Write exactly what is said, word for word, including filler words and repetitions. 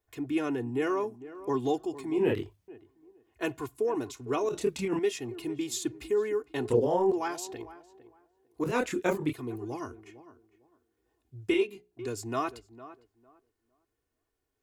can be on a narrow or local community, and performance relative to your mission can be superior and long-lasting without you ever becoming large. Big does not